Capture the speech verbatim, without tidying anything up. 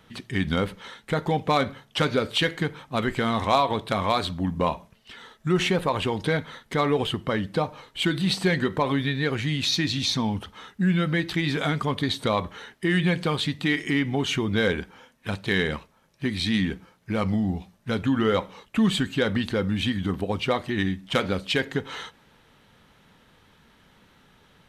et neuf qu'accompagne Tchadzatchek avec un rare Taras Bulba. Le chef argentin Carlos Paita se distingue par une énergie saisissante, une maîtrise incontestable et une intensité émotionnelle. La terre, l'exil, l'amour, la douleur, tout ce qui habite la musique de Dvorak et Tchadzatchek